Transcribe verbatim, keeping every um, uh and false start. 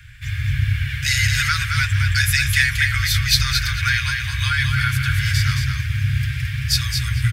development, I think, came because we started to play a lot more live after V S L. So we